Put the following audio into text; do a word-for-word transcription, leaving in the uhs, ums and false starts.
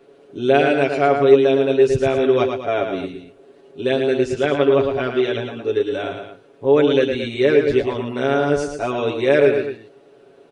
لا نخاف إلا من الإسلام الوهابي، لأن الإسلام الوهابي الحمد لله هو الذي يرجع الناس أو يرجع